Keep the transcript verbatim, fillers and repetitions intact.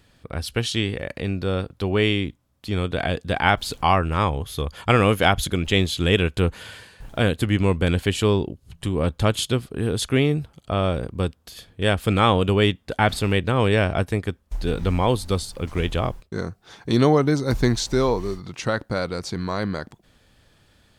especially in the the way you know the the apps are now. So I don't know if apps are going to change later to uh, to be more beneficial to uh, touch the uh, screen. Uh, but yeah, for now, the way the apps are made now, yeah, I think it, the, the mouse does a great job. Yeah, and you know what it is? I think still the the trackpad that's in my MacBook